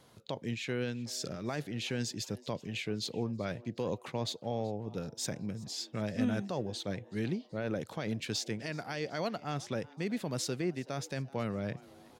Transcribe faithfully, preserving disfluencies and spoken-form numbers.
top insurance, uh, life insurance is the top insurance owned by people across all the segments, right? And mm. I thought was like, really? Right? Like quite interesting. And I, I want to ask, like, maybe from a survey data standpoint, right?